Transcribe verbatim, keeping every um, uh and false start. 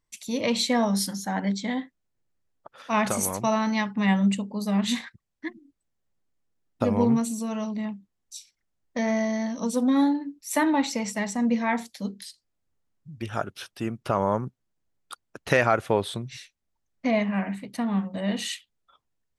Ki eşya olsun sadece. Artist Tamam. falan yapmayalım, çok uzar. Ve Tamam. bulması zor oluyor. Ee, o zaman sen başla istersen, bir harf tut. Bir harf tutayım. Tamam. T harfi olsun. T harfi tamamdır.